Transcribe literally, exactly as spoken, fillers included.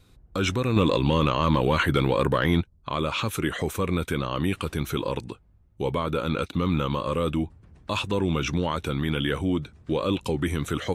أجبرنا الألمان عام واحد وأربعين على حفر حفرنة عميقة في الأرض، وبعد أن أتممنا ما أرادوا أحضروا مجموعة من اليهود وألقوا بهم في الحفرة.